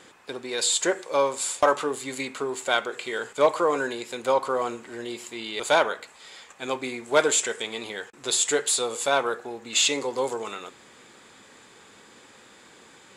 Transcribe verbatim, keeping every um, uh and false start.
It'll be a strip of waterproof, U V-proof fabric here, Velcro underneath, and Velcro underneath the, the fabric. And there'll be weather stripping in here. The strips of fabric will be shingled over one another.